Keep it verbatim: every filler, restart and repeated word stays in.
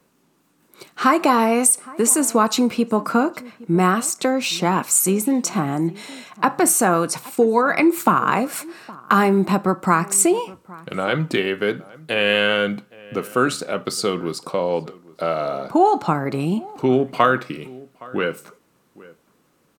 Hi guys, this is Watching People Cook, Master Chef Season ten, Episodes four and five. I'm Pepper Proxy. And I'm David. And the first episode was called... Uh, Pool Party. Pool Party with